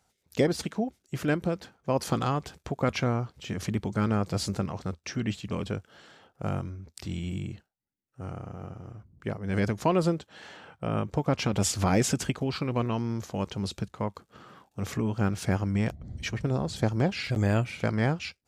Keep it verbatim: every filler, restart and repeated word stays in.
Gelbes Trikot, Yves Lampert, Wout van Aert, Pogačar, Filippo Ganna, das sind dann auch natürlich die Leute, ähm, die äh, ja in der Wertung vorne sind. Äh, Pogačar das weiße Trikot schon übernommen vor Thomas Pidcock und Florian Vermeer. Wie spricht man das aus? Vermeersch? Vermeersch. Vermeersch.